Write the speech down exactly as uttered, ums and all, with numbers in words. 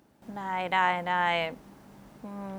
ได้ได้ได้อืม